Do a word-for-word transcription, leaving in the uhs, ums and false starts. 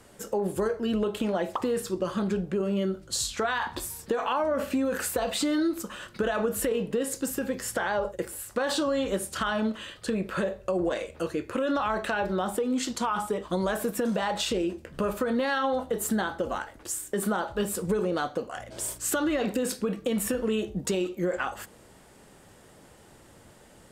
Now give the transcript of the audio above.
It's overtly looking like this with a hundred billion straps. There are a few exceptions, but I would say this specific style especially is time to be put away. Okay, put it in the archive. I'm not saying you should toss it unless it's in bad shape, but for now, it's not the vibes. It's not, it's really not the vibes. Something like this would instantly date your outfit.